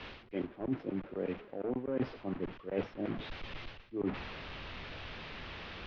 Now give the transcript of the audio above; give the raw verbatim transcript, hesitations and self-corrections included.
You can concentrate always on the present. Good.